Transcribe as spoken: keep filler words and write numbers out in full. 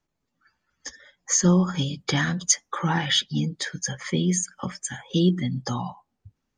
So he jumped crash into the face of the hidden door.